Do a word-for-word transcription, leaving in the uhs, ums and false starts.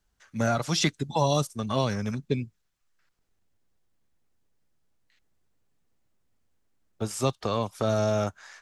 ما يعرفوش يكتبوها اصلا، اه يعني ممكن. بالظبط اه. ف